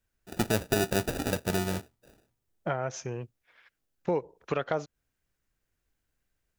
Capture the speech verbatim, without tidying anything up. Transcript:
Fica feio pra cara, por exemplo. Ah, sim. Pô, por acaso